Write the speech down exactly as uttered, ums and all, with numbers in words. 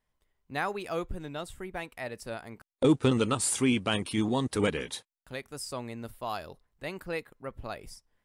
Now we open the N U S three Bank editor and open the N U S three Bank you want to edit. Click the song in the file, then click Replace.